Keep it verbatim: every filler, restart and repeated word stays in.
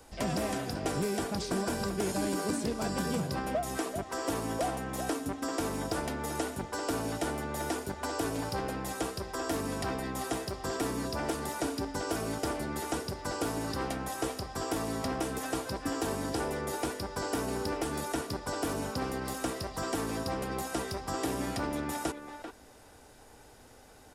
É, ei, cachorro, primeiro aí você vai pedir.